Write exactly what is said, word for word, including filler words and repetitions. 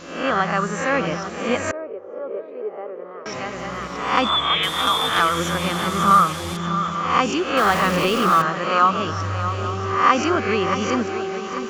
feel like I was a surrogate. Yet surrogates still get treated better than that. I power was for him and his mom. I do feel like I'm the baby mama that they all hate. I do agree that he didn't